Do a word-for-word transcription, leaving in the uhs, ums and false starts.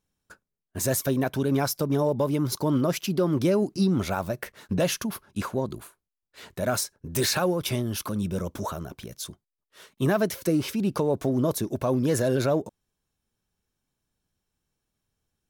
Ze swej natury miasto miało bowiem skłonności do mgieł i mrzawek, deszczów i chłodów. Teraz dyszało ciężko niby ropucha na piecu. I nawet w tej chwili koło północy upał nie zelżał